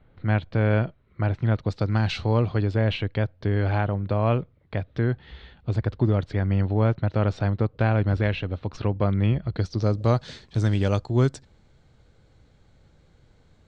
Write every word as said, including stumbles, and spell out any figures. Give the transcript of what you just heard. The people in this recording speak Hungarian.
mert már ezt nyilatkoztad máshol, hogy az első kettő-három dal, kettő, az neked kudarc élmény volt, mert arra számítottál, hogy már az elsőbe fogsz robbanni a köztudatba, és ez nem így alakult.